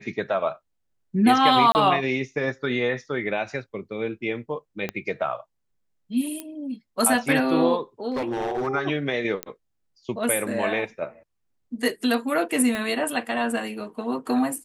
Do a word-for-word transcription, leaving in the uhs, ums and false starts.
etiquetaba. No. Es que a mí tú me diste esto y esto y gracias por todo el tiempo, me etiquetaba. O sea, Así pero... estuvo uy, como un año y medio, o súper sea, molesta. te, te lo juro que si me vieras la cara, o sea, digo, ¿cómo, cómo es